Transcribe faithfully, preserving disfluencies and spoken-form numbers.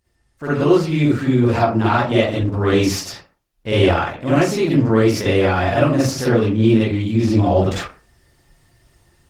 for those of you who have not yet embraced A I, and when I say embraced A I, I don't necessarily mean that you're using all the